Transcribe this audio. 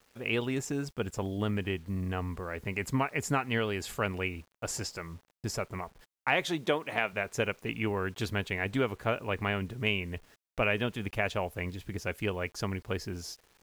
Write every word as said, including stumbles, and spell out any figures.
of aliases, but it's a limited number. I think it's my, it's not nearly as friendly a system to set them up. I actually don't have that setup that you were just mentioning. I do have a like my own domain, but I don't do the catch-all thing just because I feel like so many places